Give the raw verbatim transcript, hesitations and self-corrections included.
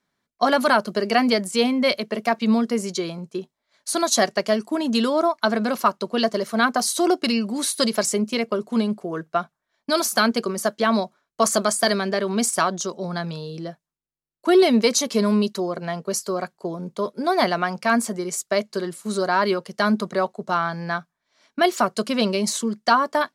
Ho lavorato per grandi aziende e per capi molto esigenti. Sono certa che alcuni di loro avrebbero fatto quella telefonata solo per il gusto di far sentire qualcuno in colpa, nonostante, come sappiamo, possa bastare mandare un messaggio o una mail. Quello invece che non mi torna in questo racconto non è la mancanza di rispetto del fuso orario che tanto preoccupa Anna, ma il fatto che venga insultata